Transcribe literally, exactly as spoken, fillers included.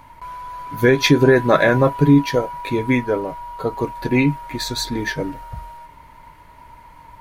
Več je vredna ena priča, ki je videla, kakor tri, ki so slišali.